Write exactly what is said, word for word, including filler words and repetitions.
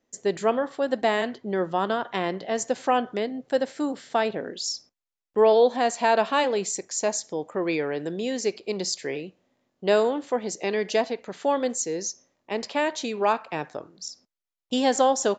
the drummer for the band Nirvana and as the frontman for the Foo Fighters. Grohl has had a highly successful career in the music industry, known for his energetic performances and catchy rock anthems. He has also